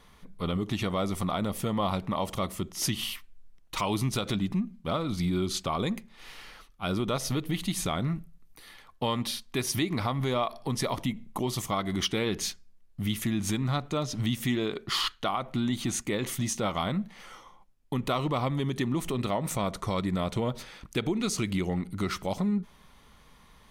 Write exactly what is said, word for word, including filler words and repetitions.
oder möglicherweise von einer Firma halt einen Auftrag für zigtausend Satelliten, ja, siehe Starlink. Also das wird wichtig sein. Und deswegen haben wir uns ja auch die große Frage gestellt, wie viel Sinn hat das? Wie viel staatliches Geld fließt da rein? Und darüber haben wir mit dem Luft- und Raumfahrtkoordinator der Bundesregierung gesprochen.